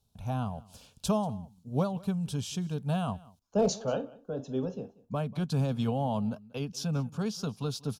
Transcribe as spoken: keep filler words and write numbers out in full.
Howe. Tom, welcome to Shoot It Now. Thanks, Craig. Great to be with you. Mate, good to have you on. It's an impressive list of